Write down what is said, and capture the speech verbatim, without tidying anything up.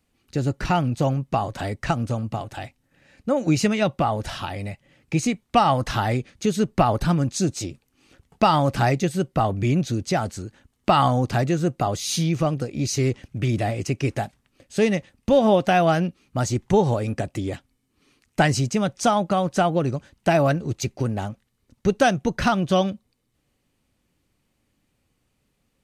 叫做抗中保台，抗中保台。那么为什么要保台呢？其实保台就是保他们自己，保台就是保民主价值，保台就是保西方的一些未来的这价值。所以呢，保护台湾嘛是保护因家己啊。但是这么糟糕糟糕的讲，台湾有一群人不但不抗中，